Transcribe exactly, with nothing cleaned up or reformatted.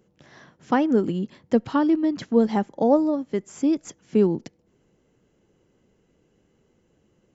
Finally, the Parliament will have all of its seats filled.